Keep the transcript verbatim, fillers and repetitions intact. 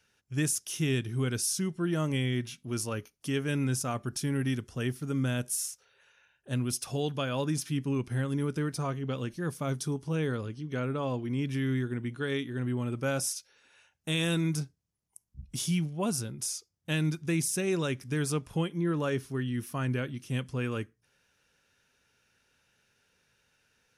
this kid who at a super young age was like given this opportunity to play for the Mets and was told by all these people who apparently knew what they were talking about, like, you're a five-tool player, like, you got it all, we need you, you're going to be great, you're going to be one of the best. And he wasn't. And they say, like, there's a point in your life where you find out you can't play, like,